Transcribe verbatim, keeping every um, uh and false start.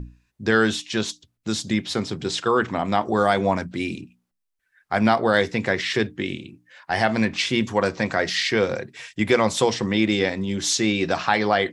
there is just this deep sense of discouragement. I'm not where I want to be. I'm not where I think I should be. I haven't achieved what I think I should. You get on social media and you see the highlight